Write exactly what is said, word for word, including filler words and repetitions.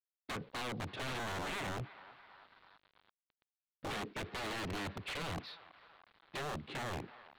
But by the time we're in, if they had half a chance, they would kill you.